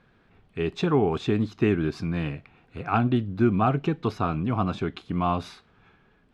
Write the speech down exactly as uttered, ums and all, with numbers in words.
えー、チェロを教えに来ているですね、アンリ・ドゥ・マルケットさんにお話を聞きます。